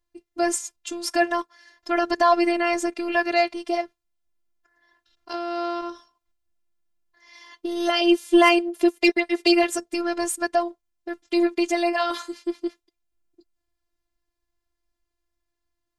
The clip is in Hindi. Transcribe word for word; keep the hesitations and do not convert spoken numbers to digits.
बस चूज करना, थोड़ा बता भी देना ऐसा क्यों लग रहा है, ठीक है। लाइफ लाइन फिफ्टी पे फिफ्टी कर सकती हूँ मैं, बस बताओ फिफ्टी फिफ्टी चलेगा।